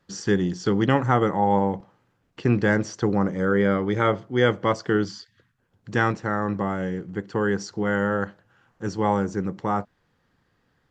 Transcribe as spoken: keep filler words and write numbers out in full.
city. So we don't have it all condensed to one area. We have we have buskers downtown by Victoria Square, as well as in the Plaza.